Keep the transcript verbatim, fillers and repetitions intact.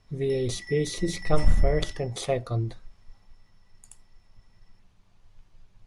The A species come first and second.